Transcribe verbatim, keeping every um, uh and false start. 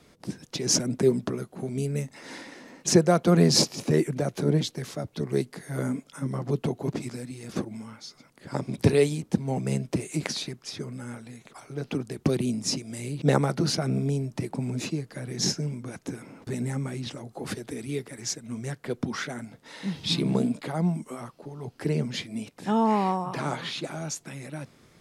ce se întâmplă cu mine se datorește, datorește faptului că am avut o copilărie frumoasă. Am trăit momente excepționale alături de părinții mei. Mi-am adus aminte cum în fiecare sâmbătă veneam aici la o cofetărie care se numea Căpușan uh-huh. și mâncam acolo crem șnit. Oh. Da, și asta era